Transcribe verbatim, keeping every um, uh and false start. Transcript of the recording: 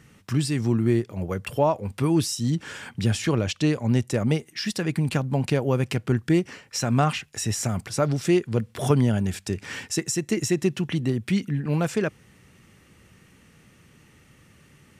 plus évolué en web trois, on peut aussi, bien sûr, l'acheter en Ether. Mais juste avec une carte bancaire ou avec Apple Pay, ça marche, c'est simple. Ça vous fait votre premier N F T. C'est, c'était, c'était toute l'idée. Et puis, on a fait la...